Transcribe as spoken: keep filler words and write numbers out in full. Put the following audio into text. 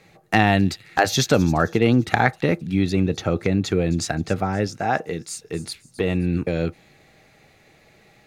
And as just a marketing tactic, using the token to incentivize that, it's it's been a